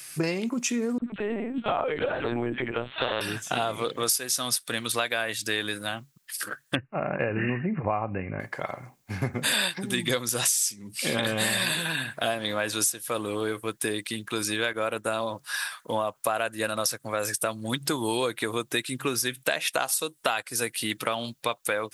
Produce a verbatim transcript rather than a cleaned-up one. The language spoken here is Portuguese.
Bem contigo. Bem, cara, muito engraçado. Assim. Ah, vocês são os primos legais deles, né? Ah, é, eles nos invadem, né, cara? Digamos assim. É. Ai, mas você falou, eu vou ter que, inclusive, agora dar um, uma paradinha na nossa conversa que está muito boa, que eu vou ter que, inclusive, testar sotaques aqui para um papel